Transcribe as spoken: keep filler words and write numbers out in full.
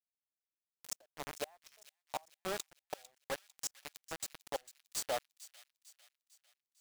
reaction on force control, brake, brake, force control, start, start, start, start, start.